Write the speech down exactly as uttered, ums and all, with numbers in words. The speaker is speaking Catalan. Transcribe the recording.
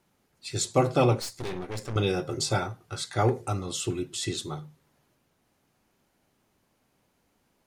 Si es porta a l'extrem aquesta manera de pensar, es cau en el solipsisme.